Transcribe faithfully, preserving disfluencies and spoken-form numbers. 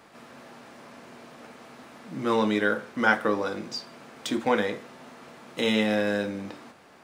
millimeter macro lens, two point eight, and